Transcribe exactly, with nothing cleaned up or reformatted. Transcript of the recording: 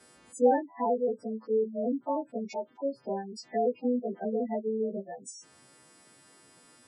Flood hazards include rainfall from tropical storms, hurricanes, and other heavy wind events.